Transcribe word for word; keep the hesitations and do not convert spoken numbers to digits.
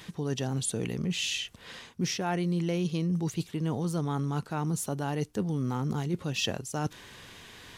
olacağını söylemiş. Müşarin-i Leyh'in bu fikrini o zaman makamı sadarette bulunan Ali Paşa zat